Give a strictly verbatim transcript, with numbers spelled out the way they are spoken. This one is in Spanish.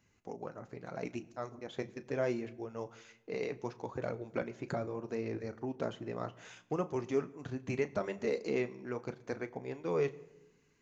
pues bueno, al final hay distancias, etcétera, y es bueno eh, pues coger algún planificador de, de rutas y demás. Bueno, pues yo re- directamente em, lo que te recomiendo es